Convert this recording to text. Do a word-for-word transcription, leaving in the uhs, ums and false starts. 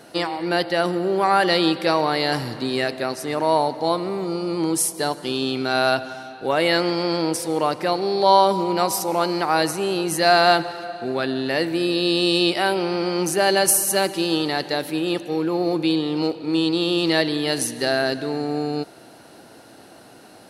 نعمته عليك ويهديك صراطا مستقيما وينصرك الله نصرا عزيزا هو الذي أنزل السكينة في قلوب المؤمنين ليزدادوا